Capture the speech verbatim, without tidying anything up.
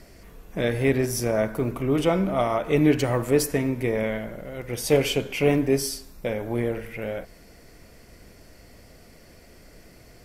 Uh, here is a conclusion. Uh, energy harvesting uh, research trends uh, were uh,